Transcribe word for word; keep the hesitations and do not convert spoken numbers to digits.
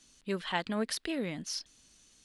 You've had no experience.